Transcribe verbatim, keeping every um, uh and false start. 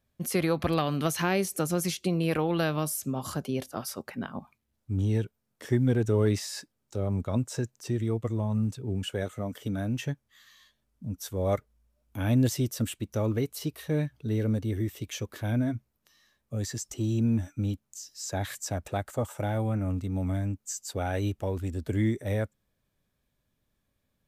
im Zürich Oberland. Was heisst das? Was ist deine Rolle? Was machen ihr da so genau? Wir kümmern uns da im ganzen Zürich Oberland um schwerkranke Menschen. Und zwar einerseits am Spital Wetzikon lernen wir die häufig schon kennen. Unser Team mit sechzehn Pflegefachfrauen und im Moment zwei, bald wieder drei Ärzte